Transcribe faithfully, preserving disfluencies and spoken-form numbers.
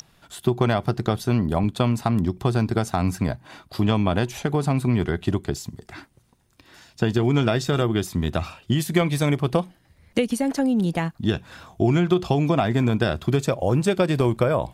수도권의 아파트값은 영 점 삼육 퍼센트가 상승해 구 년 만에 최고 상승률을 기록했습니다. 자, 이제 오늘 날씨 알아보겠습니다. 이수경 기상 리포터. 네, 기상청입니다. 예, 오늘도 더운 건 알겠는데 도대체 언제까지 더울까요?